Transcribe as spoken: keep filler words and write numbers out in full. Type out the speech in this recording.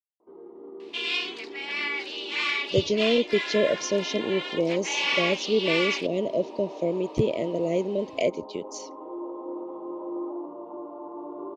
The general picture of social influence thus remains one of conformity and alignment attitudes.